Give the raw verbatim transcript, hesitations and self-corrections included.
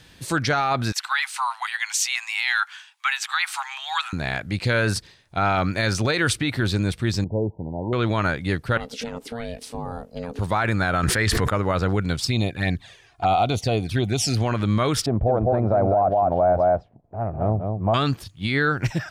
for jobs. It's great for what you're going to see in the air, but it's great for more than that because um, as later speakers in this presentation, and I really want to give credit to Channel three for you know providing that on Facebook. Otherwise, I wouldn't have seen it. And uh, I'll just tell you the truth. This is one of the most important things I watched in the last, last I don't know, month, year.